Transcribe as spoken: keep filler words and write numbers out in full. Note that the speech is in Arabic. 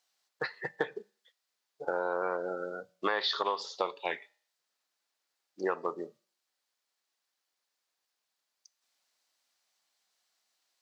آه ماشي خلاص اخترت حاجة. يلا بينا.